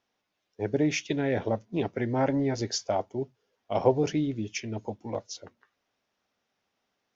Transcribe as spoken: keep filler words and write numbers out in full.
Hebrejština je hlavní a primární jazyk státu a hovoří ji většina populace.